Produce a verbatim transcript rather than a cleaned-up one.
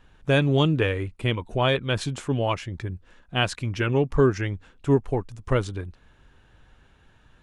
Then one day came a quiet message from Washington asking General Pershing to report to the president.